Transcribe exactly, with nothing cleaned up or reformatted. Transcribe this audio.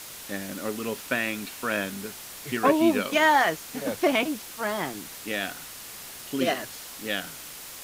and our little fanged friend, Hirohito. Oh, yes, the yes. fanged friend. Yeah. Please. Yes. Yeah.